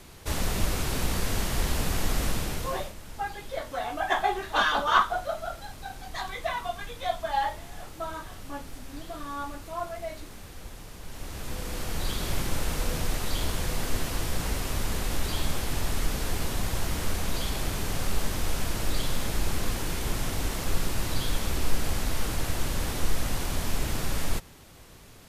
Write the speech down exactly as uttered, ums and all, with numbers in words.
มันไปเก็บแหวนมาได้หรือเปล่าวะแต่ไม่ใช่มันไม่ได้เก็บแหวนมามันซื้อมามันซ่อนไว้ใน